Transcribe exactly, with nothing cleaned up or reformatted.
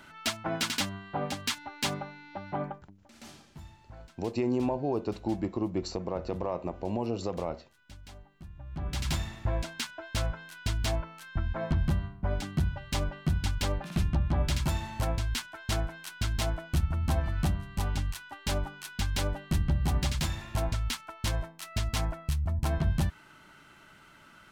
Вот я не могу этот кубик Рубик собрать обратно. Поможешь забрать?